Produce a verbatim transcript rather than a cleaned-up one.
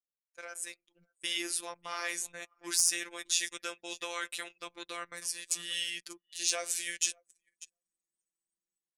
trazendo um peso a mais, né? Por ser o antigo Dumbledore, que é um Dumbledore mais vivido, que já viu de